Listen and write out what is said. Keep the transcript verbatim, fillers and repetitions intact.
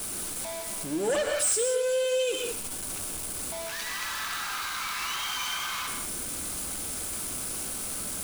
Whoopsie!